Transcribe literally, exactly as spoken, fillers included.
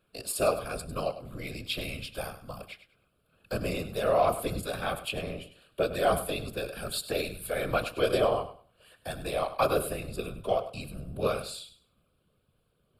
itself has not really changed that much. I mean, there are things that have changed, but there are things that have stayed very much where they are. And there are other things that have got even worse.